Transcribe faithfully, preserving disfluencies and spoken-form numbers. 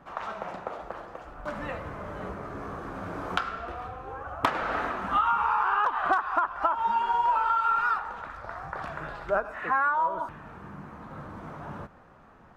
That's how